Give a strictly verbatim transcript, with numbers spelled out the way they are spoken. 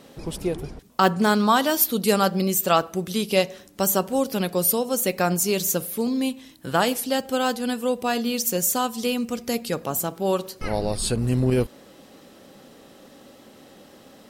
Kush tjetër? Adnan Mala studion administratë publike, pasaportën e Kosovës e ka nxjerrë së fundmi dhe ai flet për Radion Evropa e Lirë se sa vlen për te kjo pasaportë. Valla, se një muaj